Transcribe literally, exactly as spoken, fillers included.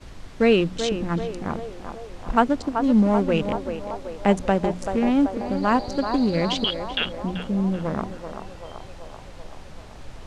Brave, she panted out, positively more weighted, as by the experience of the lapse of the years she was meeting the world.